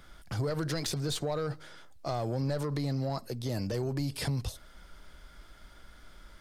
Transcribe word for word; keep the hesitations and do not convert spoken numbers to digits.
Whoever drinks of this water uh, will never be in want again. They will be completely